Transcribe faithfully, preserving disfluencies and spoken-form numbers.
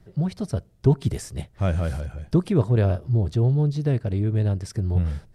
もう一つは土器ですね。はいはいはいはい、土器はこれはもう縄文時代から有名なんですけども、うん、